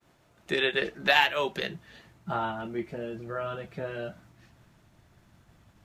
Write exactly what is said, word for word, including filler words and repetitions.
did it that open, um, because Veronica